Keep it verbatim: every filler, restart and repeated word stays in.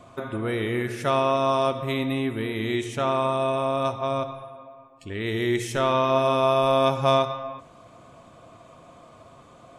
द्वेषाभिनिवेशाः क्लेशाः